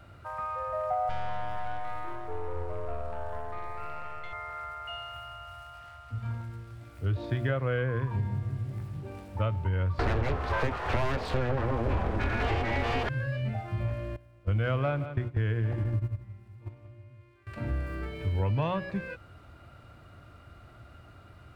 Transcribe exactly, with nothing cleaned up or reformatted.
A cigarette dat best. Een Atlantique, romantic.